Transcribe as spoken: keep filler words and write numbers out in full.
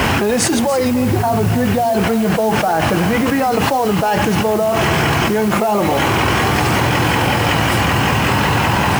And this is why you need to have a good guy to bring your boat back. Because if you can be on the phone and back this boat up, you're incredible.